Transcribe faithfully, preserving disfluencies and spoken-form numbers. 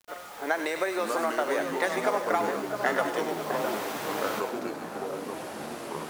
And then neighbor is also not aware. It has become a crowd, kind of thing.